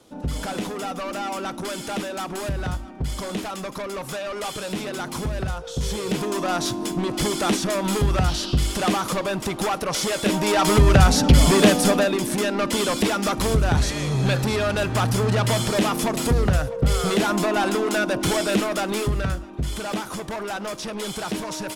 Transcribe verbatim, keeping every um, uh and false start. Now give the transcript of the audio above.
Calculadora o la cuenta de la abuela, contando con los dedos lo aprendí en la escuela. Sin dudas, mis putas son mudas. Trabajo veinticuatro siete en diabluras. Directo del infierno tiroteando a curas. Metido en el patrulla por probar fortuna. Mirando la luna después de no dar ni una. Trabajo por la noche mientras todo se